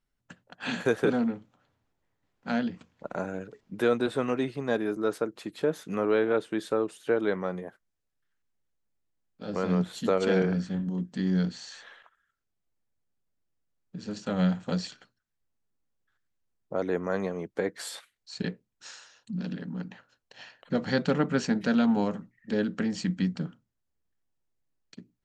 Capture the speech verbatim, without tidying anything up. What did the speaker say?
Pero no, dale. A ver, ¿de dónde son originarias las salchichas? Noruega, Suiza, Austria, Alemania. Las Bueno, eso está salchichas, breve. los embutidos. Eso estaba fácil. Alemania, mi pex. Sí, de Alemania. ¿Qué objeto representa el amor del Principito?